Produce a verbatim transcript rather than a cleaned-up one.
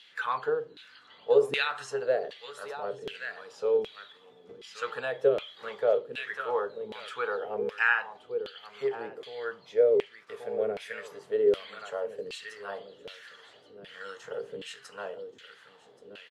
Conquer? What was the opposite of that? What was That's the opposite of that? So, so connect up, link up, connect record, link on Twitter. I'm at on Twitter. I'm hit at record Joe. If and when I finish this video, I'm gonna try to finish it tonight. I'm gonna really try to finish it tonight.